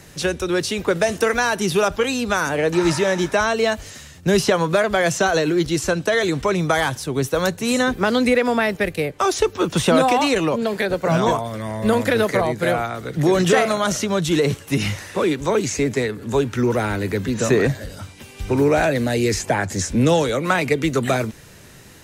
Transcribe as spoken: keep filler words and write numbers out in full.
centodue e cinque, bentornati sulla prima radiovisione d'Italia. Noi siamo Barbara Sala e Luigi Santarelli, un po' in imbarazzo questa mattina. Ma non diremo mai il perché. Oh, se possiamo no, anche dirlo. Non credo proprio. No, no, non credo proprio. Carità, buongiorno Massimo Giletti. Poi voi siete, voi plurale, capito? Sì. Plurale maiestatis. Noi ormai, capito Barbara?